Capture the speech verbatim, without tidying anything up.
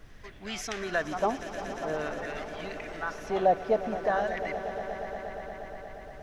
huit cent mille habitants. Euh, c'est la capitale des